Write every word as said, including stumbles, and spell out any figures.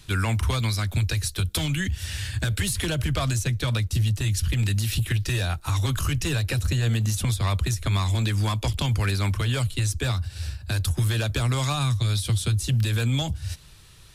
de l'emploi dans un contexte tendu. Puisque la plupart des secteurs d'activité expriment des difficultés à, à recruter, la quatrième édition sera prise comme un rendez-vous important pour les employeurs qui espèrent trouver la perle rare sur ce type d'événement.